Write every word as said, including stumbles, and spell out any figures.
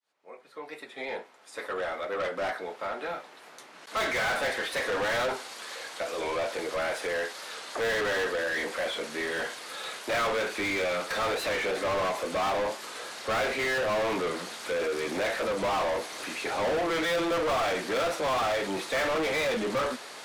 What if it's going to get you to the end? Stick around. I'll be right back and we'll find out. Alright guys, thanks for sticking around. Got a little left in the glass here. Very, very, very impressive beer. Now with the uh, condensation has gone off the bottle, right here on the, the, the neck of the bottle, if you hold it in the right, just right, and you stand on your head and you burp,